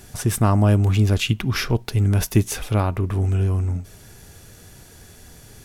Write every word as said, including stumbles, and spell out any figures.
Asi s náma je možný začít už od investic v řádu dvou milionů.